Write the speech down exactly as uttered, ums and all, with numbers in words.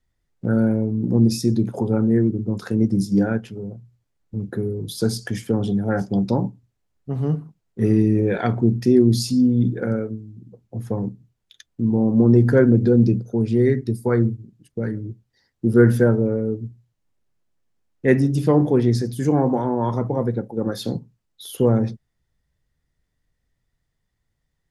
Euh, on essaie de programmer ou d'entraîner des I A, tu vois. Donc, euh, ça, c'est ce que je fais en général à plein temps. Mhm. Et à côté aussi, euh, enfin, mon, mon école me donne des projets. Des fois, ils, je sais pas, ils, ils veulent faire. euh, il y a des différents projets. C'est toujours en, en rapport avec la programmation. Soit